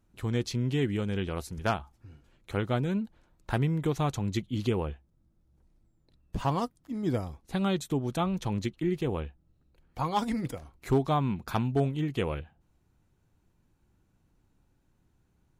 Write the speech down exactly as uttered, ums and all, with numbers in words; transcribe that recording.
교내 징계위원회를 열었습니다. 음. 결과는 담임교사 정직 이 개월. 방학입니다. 생활지도부장 정직 일 개월. 방학입니다. 교감 감봉 일 개월.